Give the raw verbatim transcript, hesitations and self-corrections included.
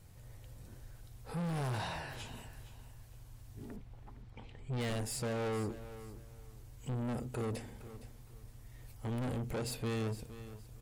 Yeah, so not good. I'm not impressed with